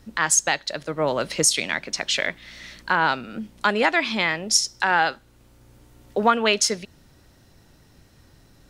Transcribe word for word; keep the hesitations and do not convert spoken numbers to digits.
aspect of the role of history in architecture. Um, on the other hand, uh, one way to view